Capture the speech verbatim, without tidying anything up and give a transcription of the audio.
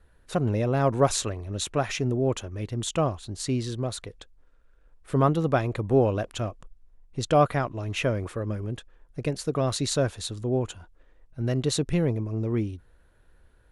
Suddenly a loud rustling and a splash in the water made him start and seize his musket. From under the bank a boar leapt up, his dark outline showing for a moment against the glassy surface of the water, and then disappearing among the reeds.